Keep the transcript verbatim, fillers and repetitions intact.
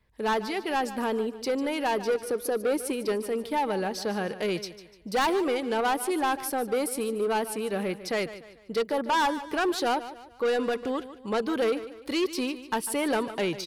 राज्यक राजधानी चेन्नई राज्यक सबसँ बेसी जनसङ्ख्या वला शहर अछि, जाहिमे नवासी लाखसँ बेसी निवासी रहैत छथि, जकर बाद क्रमशः कोयम्बटूर, मदुरै, त्रिची आ सेलम अछि।